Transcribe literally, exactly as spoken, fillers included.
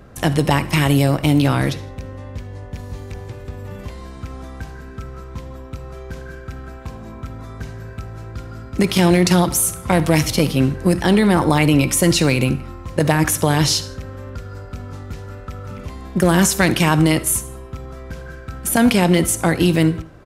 of the back patio and yard. The countertops are breathtaking, with undermount lighting accentuating the backsplash. Glass front cabinets. Some cabinets are even